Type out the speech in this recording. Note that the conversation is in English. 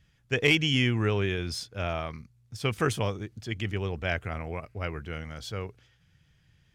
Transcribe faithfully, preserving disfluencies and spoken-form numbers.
the A D U really is um, – so first of all, to give you a little background on why we're doing this. So